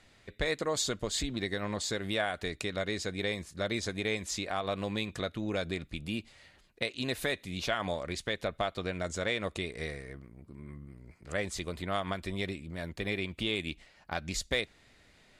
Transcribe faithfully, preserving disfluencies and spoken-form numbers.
Petros, possibile che non osserviate che la resa di Renzi, la resa di Renzi alla nomenclatura del P D? Eh, in effetti, diciamo, rispetto al patto del Nazareno che eh, Renzi continuava a mantenere, mantenere in piedi a dispetto